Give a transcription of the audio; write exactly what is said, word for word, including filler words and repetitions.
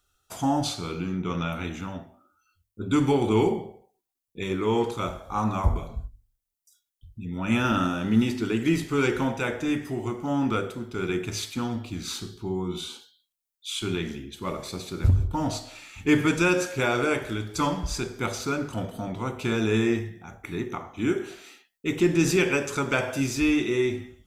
France, l'une dans la région de Bordeaux et l'autre à Narbonne. Les moyens, un ministre de l'Église peut les contacter pour répondre à toutes les questions qu'il se pose sur l'Église. Voilà, ça c'est la réponse. Et peut-être qu'avec le temps, cette personne comprendra qu'elle est appelée par Dieu et qu'elle désire être baptisée et